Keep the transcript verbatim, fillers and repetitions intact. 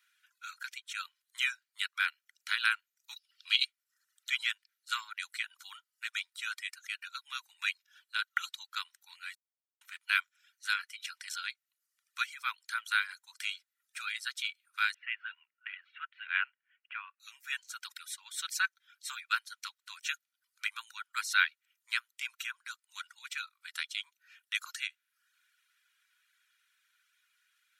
ở các thị trường như Nhật Bản, Thái Lan, Úc, Mỹ. Tuy nhiên, do điều kiện vốn nên mình chưa thể thực hiện được ước mơ của mình là đưa thổ cẩm của người Việt Nam ra thị trường thế giới. Với hy vọng tham gia cuộc thi chuỗi giá trị và xây dựng đề xuất dự án cho ứng viên dân tộc thiểu số xuất sắc do Ủy ban dân tộc tổ chức, mình mong muốn đoạt giải nhằm tìm kiếm được nguồn hỗ trợ về tài chính để có thể